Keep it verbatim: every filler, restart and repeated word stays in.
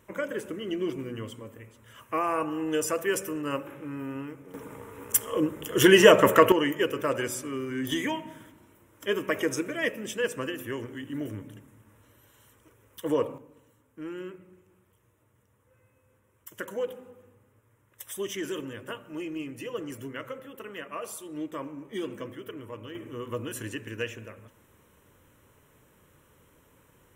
по кадре, то мне не нужно на него смотреть. А, соответственно, железяка, в которой этот адрес ее, этот пакет забирает и начинает смотреть его, ему внутрь. Вот. Так вот, в случае Ethernet мы имеем дело не с двумя компьютерами, а с ну, там, эн компьютерами в одной, в одной среде передачи данных.